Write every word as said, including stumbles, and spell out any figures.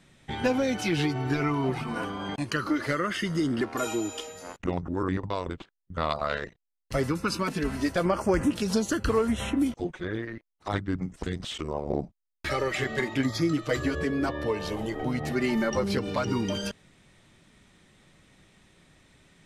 Давайте жить дружно. Какой хороший день для прогулки. Don't worry about it, guy. Пойду посмотрю, где там охотники за сокровищами. Okay, I didn't think so. Хорошее приключение пойдет им на пользу. У них будет время обо всем подумать.